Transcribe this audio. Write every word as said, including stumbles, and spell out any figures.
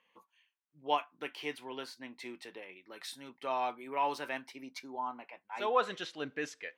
what the kids were listening to today. Like Snoop Dogg, you would always have M T V two on like at night. So it wasn't just Limp Bizkit.